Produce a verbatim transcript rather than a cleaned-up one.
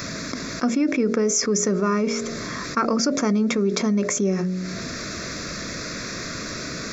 A few pupils who survived are also planning to return next year.